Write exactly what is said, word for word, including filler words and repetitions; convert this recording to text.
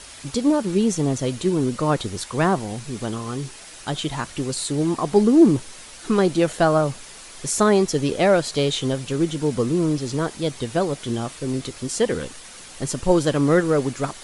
Did not reason as I do in regard to this gravel," he went on, "I should have to assume a balloon. My dear fellow, the science of the aerostation of dirigible balloons is not yet developed enough for me to consider it, and suppose that a murderer would drop